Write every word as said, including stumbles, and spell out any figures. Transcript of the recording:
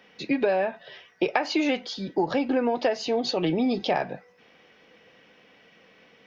Uber est assujetti aux réglementations sur les minicabs.